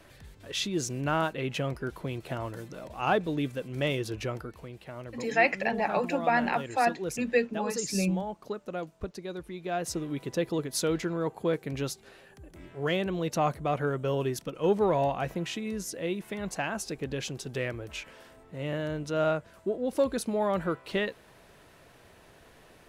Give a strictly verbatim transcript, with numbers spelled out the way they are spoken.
She is not a Junker Queen counter, though. I believe that May is a Junker Queen counter. Direkt an der Autobahnabfahrt Lübeck-Moisling. That was a small clip that I put together for you guys so that we could take a look at Sojourn real quick and just randomly talk about her abilities. But overall, I think she's a fantastic addition to damage. And uh, we'll, we'll focus more on her kit